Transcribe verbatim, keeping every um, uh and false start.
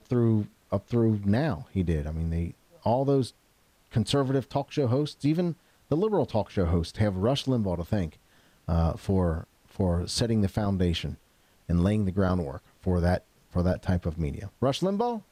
through up through now. He did. I mean, they all those conservative talk show hosts, even the liberal talk show hosts, have Rush Limbaugh to thank uh, for for setting the foundation and laying the groundwork for that for that type of media. Rush Limbaugh,